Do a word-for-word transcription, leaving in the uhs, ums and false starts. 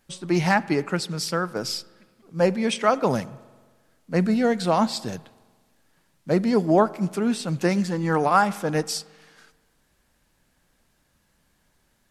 to be happy at Christmas service. Maybe you're struggling. Maybe you're exhausted. Maybe you're working through some things in your life and it's